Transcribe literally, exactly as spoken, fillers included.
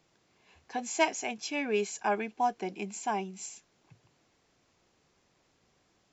concepts and theories are important in science